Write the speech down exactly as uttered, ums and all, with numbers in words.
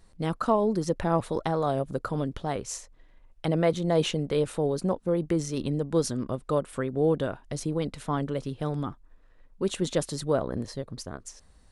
Now cold is a powerful ally of the commonplace, and imagination therefore was not very busy in the bosom of Godfrey Wardour as he went to find Letty Helmer, which was just as well in the circumstance.